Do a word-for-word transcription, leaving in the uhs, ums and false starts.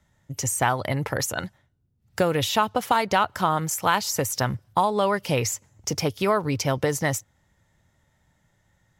to sell in person. Go to shopify.com slash system, all lowercase, to take your retail business.